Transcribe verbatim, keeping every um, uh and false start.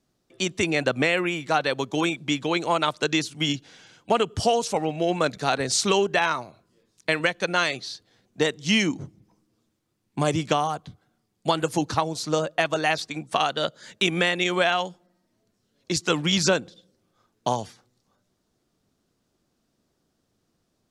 eating and the merry, God, that will going, be going on after this, we want to pause for a moment, God, and slow down and recognize that you, mighty God, wonderful Counselor, everlasting Father, Emmanuel, is the reason of